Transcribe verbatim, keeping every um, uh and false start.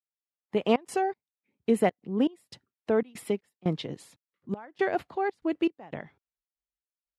The answer is at least thirty-six inches. Larger, of course, would be better.